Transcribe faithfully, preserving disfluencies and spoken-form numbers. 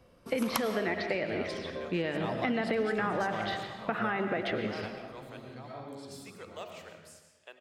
Until the next day, at least. Yeah. And that they were not left behind by choice.